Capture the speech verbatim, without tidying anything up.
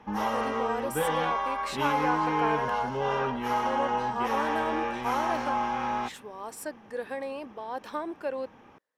परिवारस्य अपेक्षायाः कारणात् मम भावनां भारः श्वासग्रहणे बाधां करोति।